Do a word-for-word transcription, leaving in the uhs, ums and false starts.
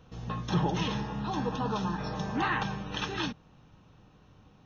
Hold the plug on that. Now!